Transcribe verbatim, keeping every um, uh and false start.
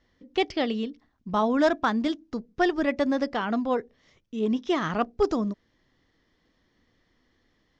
Cricket കളിയിൽ bowler പന്തിൽ തുപ്പൽ പുരട്ടുന്നത് കാണുമ്പോൾ എനിക്ക് അറപ്പ് തോന്നും.